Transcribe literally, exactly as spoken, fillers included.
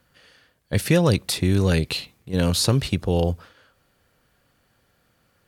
I feel like too, like, you know, some people